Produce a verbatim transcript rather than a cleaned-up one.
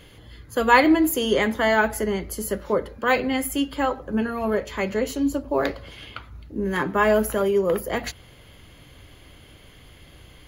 So vitamin C, antioxidant to support brightness, sea kelp, mineral-rich hydration support, and that biocellulose extract.